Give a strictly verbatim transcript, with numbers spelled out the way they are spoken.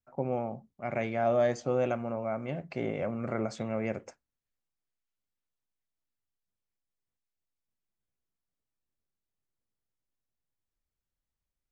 como arraigado a eso de la monogamia que a una relación abierta.